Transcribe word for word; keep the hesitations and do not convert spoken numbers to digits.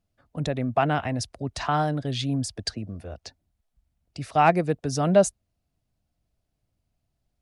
unter dem Banner eines brutalen Regimes betrieben wird. Die Frage wird besonders